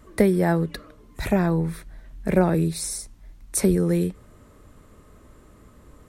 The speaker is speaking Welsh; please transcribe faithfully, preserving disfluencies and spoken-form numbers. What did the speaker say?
deuawd, prawf, roes, teulu.